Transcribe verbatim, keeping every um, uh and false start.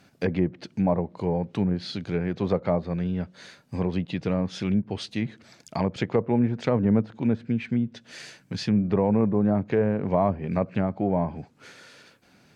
Egypt, Maroko, Tunis, kde je to zakázaný a hrozí ti teda silný postih. Ale překvapilo mě, že třeba v Německu nesmíš mít, myslím, dron do nějaké váhy, nad nějakou váhu.